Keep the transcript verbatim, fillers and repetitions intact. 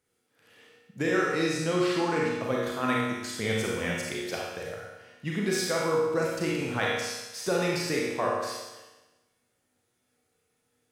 There is no shortage of iconic, expansive landscapes out there. You can discover breathtaking hikes, stunning state parks,